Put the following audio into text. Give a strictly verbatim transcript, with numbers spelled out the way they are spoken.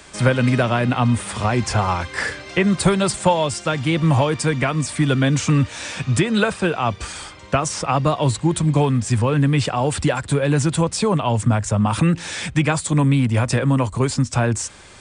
Welle Niederrhein am Freitag. In Tönesforst, da geben heute ganz viele Menschen den Löffel ab. Das aber aus gutem Grund. Sie wollen nämlich auf die aktuelle Situation aufmerksam machen. Die Gastronomie, die hat ja immer noch größtenteils